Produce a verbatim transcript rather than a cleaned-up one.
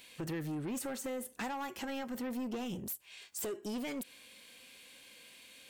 with review resources. I don't like coming up with review games. So even